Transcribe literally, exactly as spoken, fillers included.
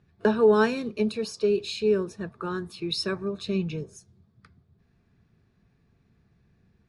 The Hawaiian Interstate Shields have gone through several changes.